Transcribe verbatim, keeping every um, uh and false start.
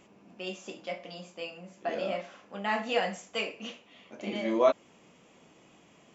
basic Japanese things but they have unagi on steak and then